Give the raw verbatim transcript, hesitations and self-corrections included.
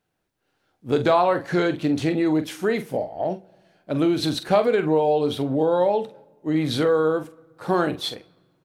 The dollar could continue its free fall and lose its coveted role as a world reserve currency.